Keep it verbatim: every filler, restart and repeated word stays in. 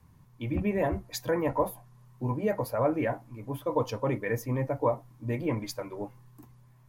Ibilbidean estreinakoz, Urbiako Zabaldia, Gipuzkoako txokorik berezienetakoa, begien bistan dugu.